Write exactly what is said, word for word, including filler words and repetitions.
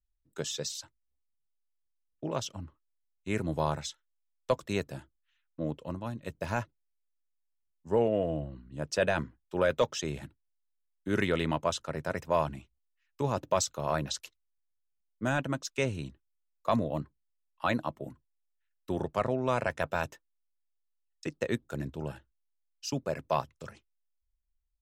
ykkösessä. Pulas on. Hirmu vaaras. Tok tietää. Muut on vain, että hä? Vroom ja tsadam tulee tok siihen. Yrjölima paskaritarit vaanii. Tuhat paskaa ainaskin. Mad Max kehiin. Kamu on. Ain apuun. Turpa rullaa räkäpäät. Sitten ykkönen tulee. Superpaattori.